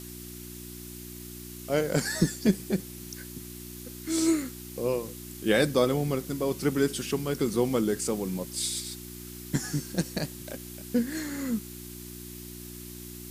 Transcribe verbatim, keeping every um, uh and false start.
أي- اه يعدوا عليهم هما الاثنين بقى، وتريبل اتش وشون مايكلز هما اللي يكسبوا الماتش.